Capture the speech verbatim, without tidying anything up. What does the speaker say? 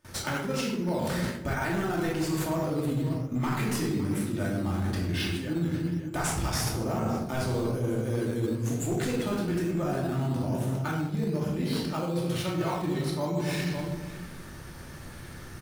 Also guten Morgen. Bei Einhörner denke ich sofort irgendwie Marketing für deine Marketinggeschichte. Das passt, oder? Also, äh, wo, wo klickt heute bitte überall ein Namen drauf? An mir noch nicht, aber das wird wahrscheinlich auch demnächst kommen.